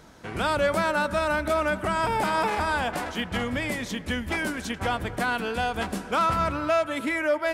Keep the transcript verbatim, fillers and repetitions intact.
Lordy, well, I thought I'm gonna cry. She do me, she do you, she got the kind of loving Lord, I love to hear her when